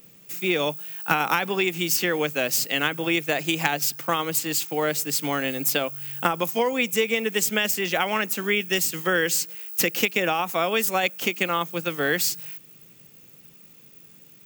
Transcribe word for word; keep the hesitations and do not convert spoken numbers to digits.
feel, uh, I believe he's here with us, and I believe that he has promises for us this morning. And so uh, before we dig into this message, I wanted to read this verse to kick it off. I always like kicking off with a verse.